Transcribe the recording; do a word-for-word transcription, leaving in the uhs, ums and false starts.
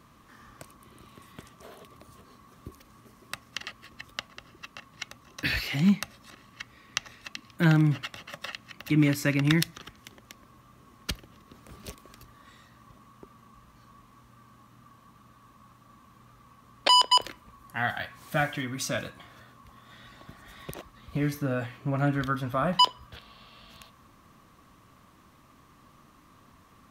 Okay. Um, give me a second here. Alright, factory reset it. Here's the one hundred version five.